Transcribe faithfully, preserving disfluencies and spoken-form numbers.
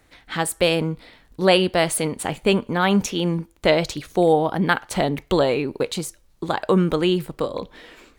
has been Labour since, I think, nineteen thirty-four, and that turned blue, which is like unbelievable.